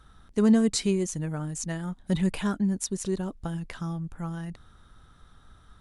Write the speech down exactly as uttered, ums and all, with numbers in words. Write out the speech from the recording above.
There were no tears in her eyes now, and her countenance was lit up by a calm pride.